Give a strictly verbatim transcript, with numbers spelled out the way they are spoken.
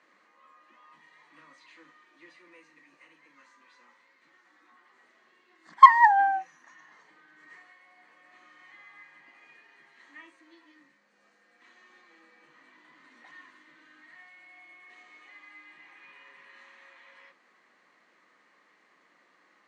No, it's true. You're too amazing to be anything less than yourself. Nice to meet you.